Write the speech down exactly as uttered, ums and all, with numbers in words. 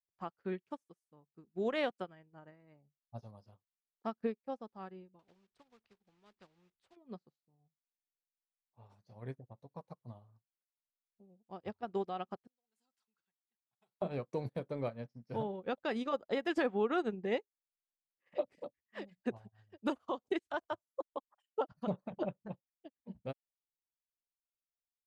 다 긁혔었어. 그 모래였잖아 옛날에. 맞아, 맞아. 다 긁혀서 다리 막 엄청 긁히고 엄마한테 엄청 혼났었어. 아 진짜 어릴 때 다 똑같았구나. 어 아 아. 약간 너 나랑 같은 동네 살았던 거 아니야? 옆 동네였던 거 아니야 진짜? 어 약간 이거 애들 잘 모르는데? 아. 너 어디 살았어? 나